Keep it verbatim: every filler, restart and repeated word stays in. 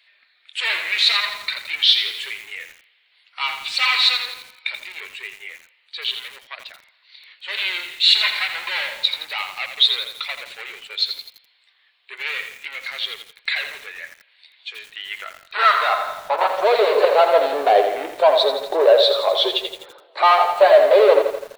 做鱼商肯定是有罪孽的啊，杀生肯定有罪孽，这是没有话讲。所以希望他能够成长，而不是靠着佛友做生意，对不对？因为他是开悟的人，这是第一个。第二个，我们佛友在他那里买鱼放生固然是好事情，他在没有